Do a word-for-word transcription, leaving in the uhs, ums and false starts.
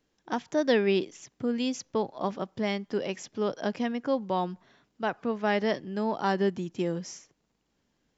After the raids police spoke of a plan to explode a chemical bomb but provided no other details